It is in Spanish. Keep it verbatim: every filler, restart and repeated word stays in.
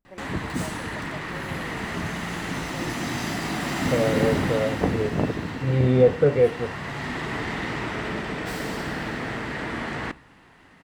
Correcto, así es. Y esto que pues,